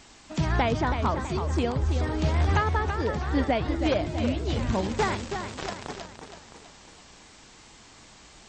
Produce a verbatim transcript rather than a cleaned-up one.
带上好心情，八八四自在音乐与你同在。